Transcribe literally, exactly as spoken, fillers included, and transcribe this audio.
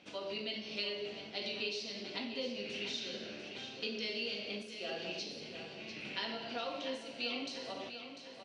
for women health, education and their nutrition in Delhi and N C R region. I am a proud recipient of